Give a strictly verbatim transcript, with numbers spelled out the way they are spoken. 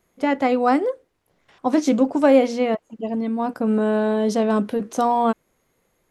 J'étais à Taïwan. En fait, j'ai beaucoup voyagé euh, ces derniers mois, comme euh, j'avais un peu de temps.